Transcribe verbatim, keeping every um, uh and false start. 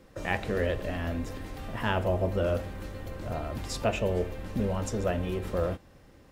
accurate and have all the uh, special nuances I need for